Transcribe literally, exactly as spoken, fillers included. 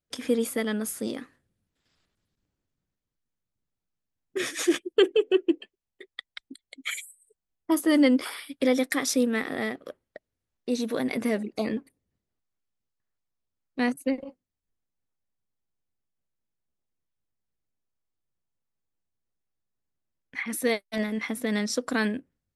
كيف رسالة نصية؟ حسنا، إلى اللقاء شيماء. يجب أن أذهب الآن. مع السلامة. حسنا حسنا، شكرا.